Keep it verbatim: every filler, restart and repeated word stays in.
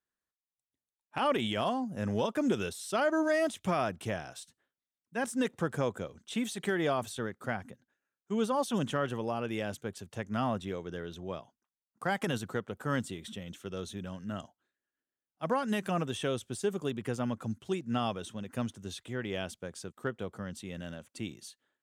Howdy, y'all, and welcome to the Cyber Ranch Podcast. That's Nick Percoco, Chief Security Officer at Kraken, who is also in charge of a lot of the aspects of technology over there as well. Kraken is a cryptocurrency exchange, for those who don't know. I brought Nick onto the show specifically because I'm a complete novice when it comes to the security aspects of cryptocurrency and N F Ts.